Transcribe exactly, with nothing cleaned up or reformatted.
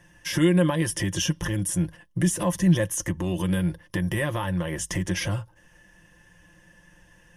schöne majestätische Prinzen, bis auf den Letztgeborenen, denn der war ein majestätischer